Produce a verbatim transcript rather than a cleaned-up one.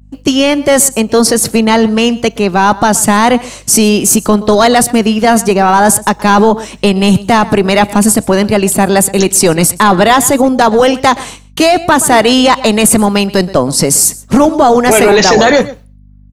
entiendes entonces finalmente qué va a pasar? Si, si con todas las medidas llevadas a cabo en esta primera fase se pueden realizar las elecciones, ¿habrá segunda vuelta? ¿Qué pasaría en ese momento entonces? Rumbo a una bueno, segunda el escenario, vuelta.